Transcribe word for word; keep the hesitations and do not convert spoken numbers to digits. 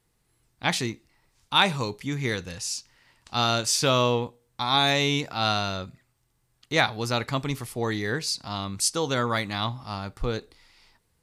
Actually, I hope you hear this. Uh, so I, uh, yeah, was at a company for four years. Um, still there right now. Uh, I put